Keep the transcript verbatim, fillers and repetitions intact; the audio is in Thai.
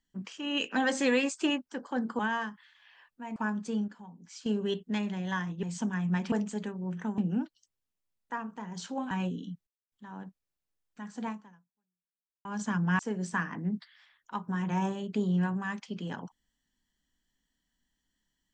ที่มันเป็นซีรีส์ที่ทุกคนคุว่ามันความจริงของชีวิตในหลายๆยุคสมัยไหมที่ควรจะดูเพราะถึงตามแต่ละช่วงไอแล้วนักแสดงแต่ละคนก็สามารถสื่อสารออกมาได้ดีมากๆทีเดียว